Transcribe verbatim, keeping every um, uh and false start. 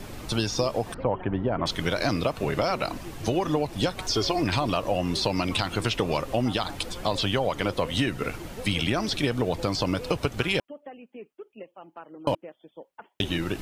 Visa och saker vi gärna skulle vilja ändra på i världen. Vår låt Jaktsäsong handlar om, som man kanske förstår, om jakt, alltså jagandet av djur. William skrev låten som ett öppet brev djur